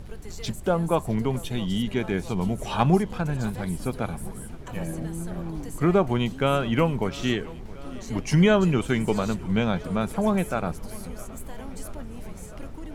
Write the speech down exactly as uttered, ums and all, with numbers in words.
집단과 공동체 이익에 대해서 너무 과몰입하는 현상이 있었다라는 거예요. 예. 그러다 보니까 이런 것이 뭐 중요한 요소인 것만은 분명하지만 상황에 따라서